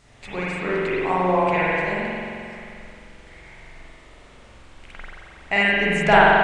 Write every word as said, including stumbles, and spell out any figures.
Wait for it to unlock everything. And it's done.